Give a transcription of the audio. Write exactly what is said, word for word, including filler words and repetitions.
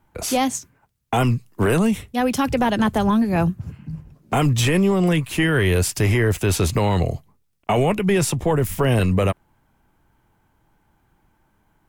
Yes. I'm really? Yeah, we talked about it not that long ago. I'm genuinely curious to hear if this is normal. I want to be a supportive friend, but I'm